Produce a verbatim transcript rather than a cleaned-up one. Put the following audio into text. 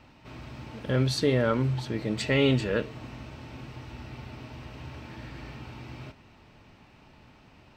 M C M, so we can change it.